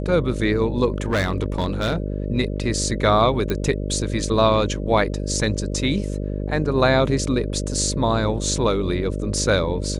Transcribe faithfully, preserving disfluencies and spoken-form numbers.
D'Urberville looked round upon her, nipped his cigar with the tips of his large white centre teeth, and allowed his lips to smile slowly of themselves.